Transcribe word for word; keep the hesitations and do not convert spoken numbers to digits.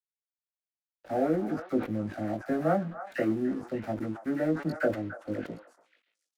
Paul ist Dokumentarfilmer, Jamie ist in Public Relations Beratungstätig.